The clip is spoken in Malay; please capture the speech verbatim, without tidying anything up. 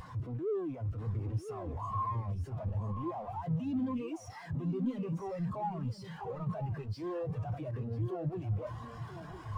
Dia yang terlebih risau. Ha, itu pandangan beliau. Adi menulis, benda ni ada pro and cons. Orang tak ada kerja tetapi ada motor boleh buat.